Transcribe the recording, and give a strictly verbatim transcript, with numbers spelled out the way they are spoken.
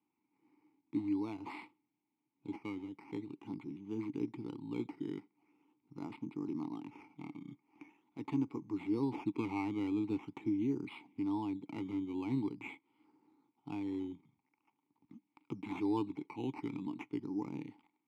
the U S as far as, like, favorite countries visited, because I've lived here the vast majority of my life. Um, I tend to put Brazil super high, but I lived there for two years. You know, I, I learned the language. I absorbed the culture in a much bigger way.